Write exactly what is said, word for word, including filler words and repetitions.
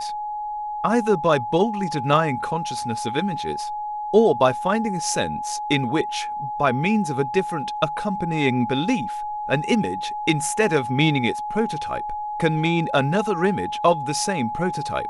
either by boldly denying consciousness of images, or by finding a sense in which, by means of a different accompanying belief, an image, instead of meaning its prototype, can mean another image of the same prototype.